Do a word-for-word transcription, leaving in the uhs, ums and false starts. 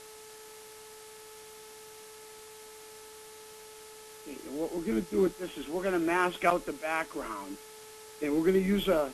Okay, what we're going to do with this is we're going to mask out the background, and we're going to use a